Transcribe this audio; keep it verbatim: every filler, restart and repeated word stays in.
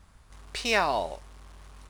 票